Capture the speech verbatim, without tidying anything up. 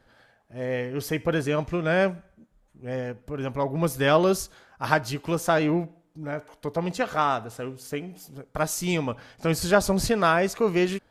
É, eu sei, por exemplo, né, é, por exemplo, algumas delas, a radícula saiu, né, totalmente errada, saiu sem, pra cima. Então, isso já são sinais que eu vejo